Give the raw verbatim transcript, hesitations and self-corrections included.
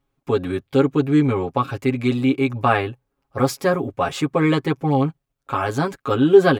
पदव्युत्तर पदवी मेळोवपाखातीर गेल्ली एक बायल रस्त्यार उपाशीं पडल्या तें पळोवन काळजांत कल्ल जालें.